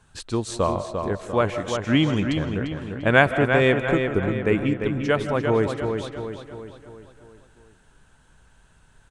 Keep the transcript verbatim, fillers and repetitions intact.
still soft, their flesh extremely tender, and after they have cooked them, they eat them just like oysters.